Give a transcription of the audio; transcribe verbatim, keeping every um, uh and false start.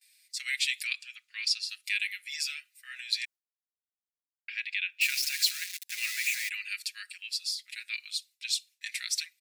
So we actually got through the process of getting a visa for New Zealand. I had to get a chest x-ray. They want to make sure you don't have tuberculosis, which I thought was just interesting.